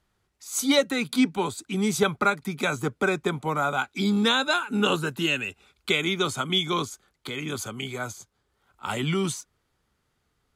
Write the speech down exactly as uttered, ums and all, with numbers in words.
Siete equipos inician prácticas de pretemporada y nada nos detiene. Queridos amigos, queridas amigas, hay luz